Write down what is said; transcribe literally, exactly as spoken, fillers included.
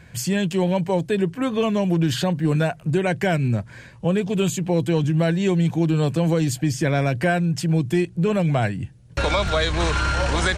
Égyptiens qui ont remporté le plus grand nombre de championnats de la CAN. On écoute un supporter du Mali au micro de notre envoyé spécial à la CAN, Timothée Donangmai. Comment voyez-vous? Vous êtes